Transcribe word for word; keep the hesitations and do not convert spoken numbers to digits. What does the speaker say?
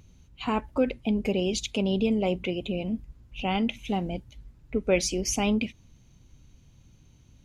Hapgood encouraged Canadian librarian Rand Flemmeth to pursue scientific research.